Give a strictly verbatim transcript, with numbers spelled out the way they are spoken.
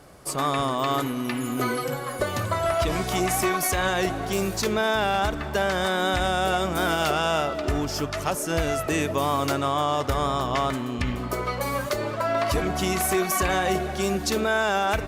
Kimki sevsa ikkinchi marta u shubhasiz devona nodon. Kimki sevsa ikkinchi marta